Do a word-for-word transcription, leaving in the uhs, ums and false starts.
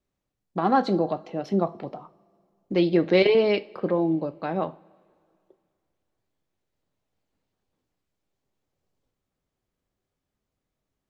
많아진 것 같아요, 생각보다. 근데 이게 왜 그런 걸까요?